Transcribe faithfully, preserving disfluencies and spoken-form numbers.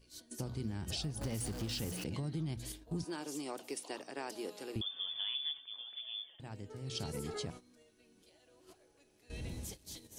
šezdeset šeste. godine uz Narodni orkestar radio televizije Radeta Šarevića.